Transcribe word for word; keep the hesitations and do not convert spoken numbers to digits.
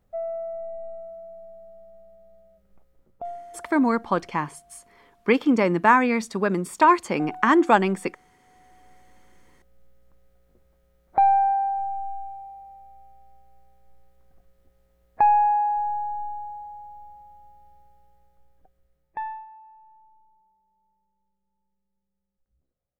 Ask for more podcasts, breaking down the barriers to women starting and running successful.